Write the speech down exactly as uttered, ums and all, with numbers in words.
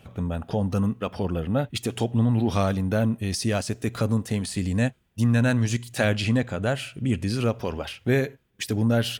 baktım ben Konda'nın raporlarına. İşte toplumun ruh halinden e, siyasette kadın temsiline, dinlenen müzik tercihine kadar bir dizi rapor var. Ve işte bunlar